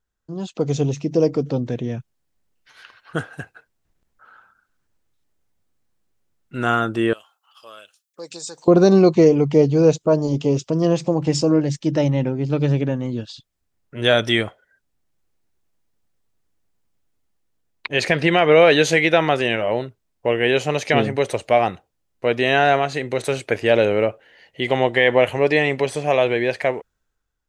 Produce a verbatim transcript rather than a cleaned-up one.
Es para que se les quite la tontería. Nada, tío. Joder. Para que se acuerden lo que, lo que ayuda a España y que España no es como que solo les quita dinero, que es lo que se creen ellos. Ya, tío. Es que encima, bro, ellos se quitan más dinero aún. Porque ellos son los que más Sí. impuestos pagan. Porque tienen además impuestos especiales, bro. Y como que, por ejemplo, tienen impuestos a las bebidas carbonadas.